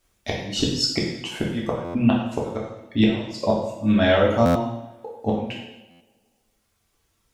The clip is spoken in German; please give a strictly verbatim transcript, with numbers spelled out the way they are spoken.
Ähnliches gilt für die beiden Nachfolger "Eons of America" und